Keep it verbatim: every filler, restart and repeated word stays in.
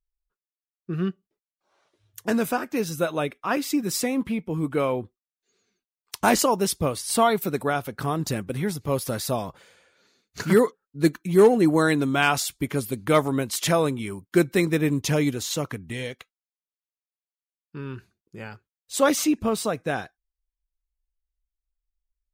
Mm-hmm. And the fact is, is that like, I see the same people who go, I saw this post, sorry for the graphic content, but here's the post I saw. You're the, you're only wearing the mask because the government's telling you. Good thing they didn't tell you to suck a dick. Mm, yeah. So I see posts like that.